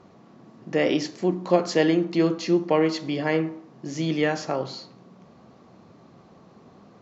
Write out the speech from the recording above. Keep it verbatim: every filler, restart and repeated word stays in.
There IS Food Court Selling Teochew Porridge behind Zelia's House